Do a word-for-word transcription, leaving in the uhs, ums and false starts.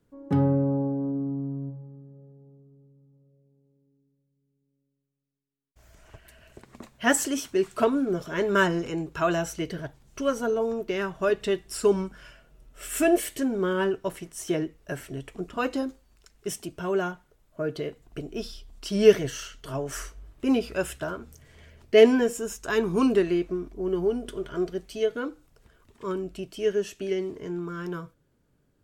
Herzlich willkommen noch einmal in Paulas Literatursalon, der heute zum fünften Mal offiziell öffnet. Und heute ist die Paula, heute bin ich tierisch drauf. Bin ich öfter, denn es ist ein Hundeleben ohne Hund und andere Tiere. Und die Tiere spielen in meiner